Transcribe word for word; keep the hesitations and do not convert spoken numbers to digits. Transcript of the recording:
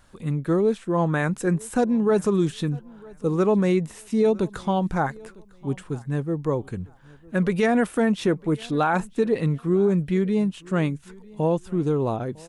In girlish romance and sudden resolution, the little maid sealed a compact which was never broken, and began a friendship which lasted and grew in beauty and strength all through their lives.